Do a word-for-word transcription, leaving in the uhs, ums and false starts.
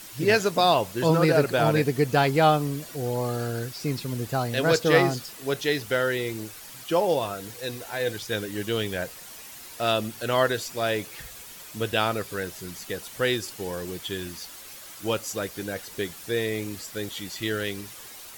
He has evolved. There's only no doubt the, about only it. Only the Good Die Young or Scenes from an Italian and Restaurant. And what Jay's, what Jay's burying Joel on, and I understand that you're doing that, um, an artist like Madonna, for instance, gets praised for, which is what's like the next big thing, things she's hearing